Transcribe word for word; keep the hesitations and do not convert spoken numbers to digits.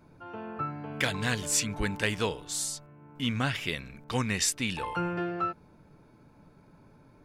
Canal cincuenta y dos. Imagen con estilo.